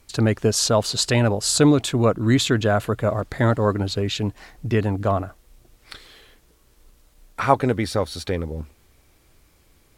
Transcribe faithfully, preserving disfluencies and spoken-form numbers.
to make this self-sustainable, similar to what Research Africa, our parent organization, did in Ghana. How can it be self-sustainable?